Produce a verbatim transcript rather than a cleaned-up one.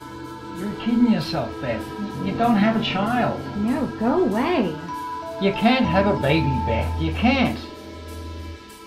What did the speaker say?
You're kidding yourself, Beth. You don't have a child. No, go away. You can't have a baby, Beth. You can't.